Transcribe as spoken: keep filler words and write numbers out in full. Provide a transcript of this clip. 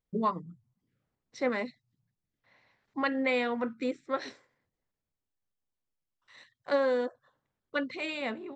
ม่วง ใช่ไหม? มันแนว มันติส มาก เออ มันเท่อะพี่